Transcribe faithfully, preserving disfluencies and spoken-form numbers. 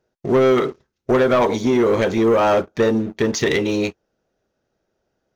Well, what about you? Have you uh been been to any